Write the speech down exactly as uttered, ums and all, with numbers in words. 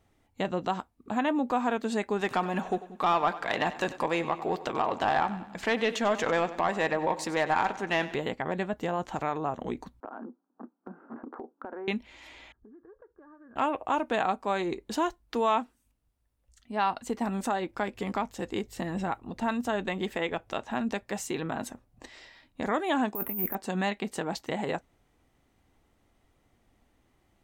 Ja tota, hänen mukaan harjoitus ei kuitenkaan mennyt hukkaan, vaikka ei näyttänyt kovin vakuuttavalta. Ja Fred ja George olivat paiseiden vuoksi vielä ärtyneempiä ja kävelivät jalat harallaan uikuttaen pukkariin. Arpe alkoi sattua ja sitten hän sai kaikkien katseet itseensä, mutta hän sai jotenkin feikattua, että hän tökkäsi silmänsä. Ja Ronia hän kuitenkin katsoi merkitsevästi ja heijat